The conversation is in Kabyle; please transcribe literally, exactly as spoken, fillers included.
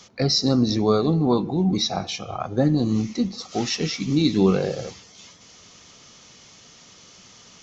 Ass amezwaru n wayyur wis ɛecṛa, banent-d tqucac-nni d urar.